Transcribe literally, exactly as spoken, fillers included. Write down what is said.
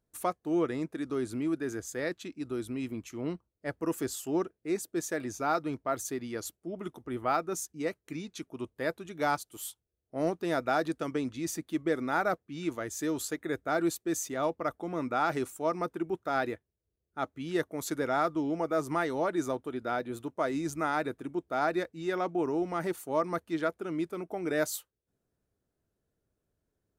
O fator entre dois mil e dezessete e dois mil e vinte e um é professor especializado em parcerias público-privadas e é crítico do teto de gastos. Ontem, Haddad também disse que Bernard Api vai ser o secretário especial para comandar a reforma tributária. Api é considerado uma das maiores autoridades do país na área tributária e elaborou uma reforma que já tramita no Congresso.